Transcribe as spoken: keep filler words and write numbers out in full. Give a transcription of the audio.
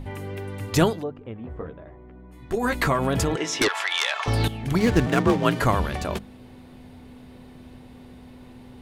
Don't look any further. Borat Car Rental is here for you. We're the number one car rental.